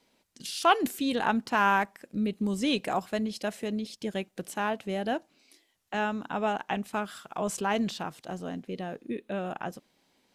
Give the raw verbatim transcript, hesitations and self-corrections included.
schon viel am Tag mit Musik, auch wenn ich dafür nicht direkt bezahlt werde, ähm, aber einfach aus Leidenschaft. Also entweder, ü- äh, also